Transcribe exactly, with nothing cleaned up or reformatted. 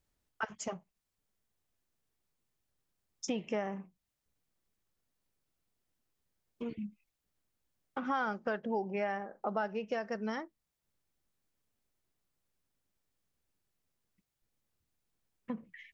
अच्छा। ठीक है। हम्म, हाँ कट हो गया है, अब आगे क्या करना है?